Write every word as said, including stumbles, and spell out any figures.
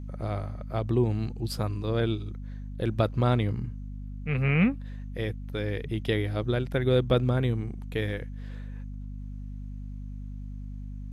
a, a Bloom usando el, el Batmanium. Uh-huh. Este, y quería hablarte algo del Batmanium, que